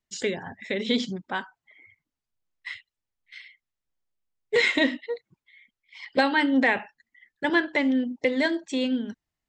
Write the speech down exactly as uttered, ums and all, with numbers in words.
เสือเคยได้ยินปะแล้วมันแบบแล้วมันเป็นเป็นเรื่องจริง